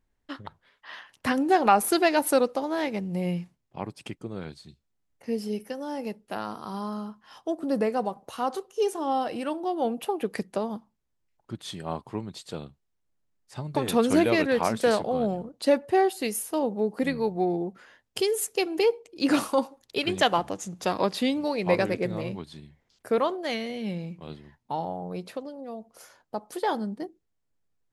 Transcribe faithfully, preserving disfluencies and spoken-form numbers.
당장 라스베가스로 떠나야겠네. 바로 티켓 끊어야지. 그지, 끊어야겠다. 아, 어, 근데 내가 막 바둑기사 이런 거면 엄청 좋겠다. 그치. 아, 그러면 진짜 그럼 상대 전 전략을 세계를 다 알 수 진짜, 있을 거 아니야. 어, 제패할 수 있어. 뭐, 응. 그리고 뭐, 퀸스 갬빗? 이거 일 인자 그니까. 나다, 진짜. 어, 주인공이 내가 바로 일 등 하는 되겠네. 거지. 그렇네. 맞아. 어, 이 초능력 나쁘지 않은데?